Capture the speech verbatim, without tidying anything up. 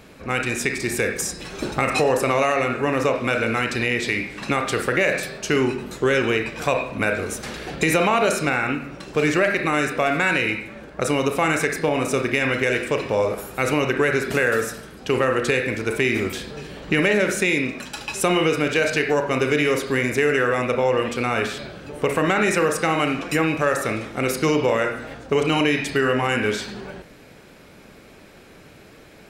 nineteen sixty-six, and of course an All-Ireland runners-up medal in nineteen eighty, not to forget two Railway Cup medals. He's a modest man, but he's recognised by many as one of the finest exponents of the game of Gaelic football, as one of the greatest players to have ever taken to the field. You may have seen some of his majestic work on the video screens earlier around the ballroom tonight, but for many as a Roscommon young person and a schoolboy, there was no need to be reminded.